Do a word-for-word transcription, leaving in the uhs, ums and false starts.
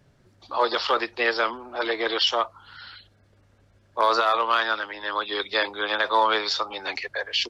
ahogy a Fradit nézem, elég erős a, az állománya, nem hinném, hogy ők gyengülnének, ahol viszont mindenképp erős.